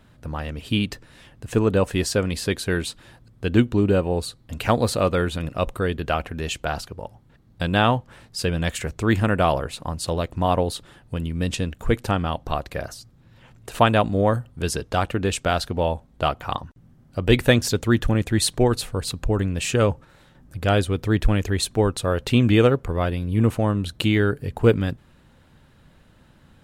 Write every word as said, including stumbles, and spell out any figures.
the Miami Heat, the Philadelphia seventy-sixers, the Duke Blue Devils, and countless others in an upgrade to Doctor Dish basketball. And now, save an extra three hundred dollars on select models when you mention Quick Timeout Podcast. To find out more, visit D R dish basketball dot com. A big thanks to three twenty-three Sports for supporting the show. The guys with three twenty-three Sports are a team dealer providing uniforms, gear, equipment.